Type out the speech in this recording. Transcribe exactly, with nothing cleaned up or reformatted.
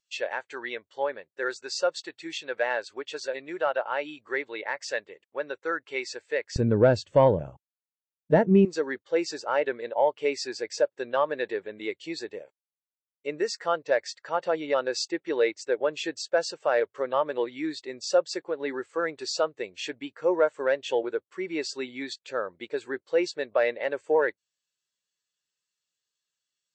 After re-employment, there is the substitution of as, which is a inudata, that is gravely accented, when the third case affix and the rest follow. That means a replaces item in all cases except the nominative and the accusative. In this context, Katayana stipulates that one should specify a pronominal used in subsequently referring to something should be co-referential with a previously used term because replacement by an anaphoric